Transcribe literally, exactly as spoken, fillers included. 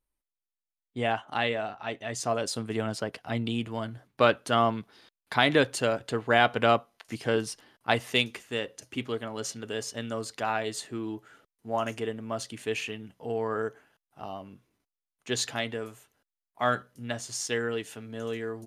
Yeah, I uh, I I saw that some video and I was like, I need one. But um, kind of to to wrap it up, because I think that people are gonna listen to this, and those guys who want to get into musky fishing or um, just kind of aren't necessarily familiar